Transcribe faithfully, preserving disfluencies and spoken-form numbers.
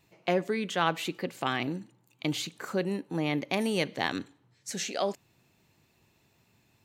every job she could find, and she couldn't land any of them. So she ultimately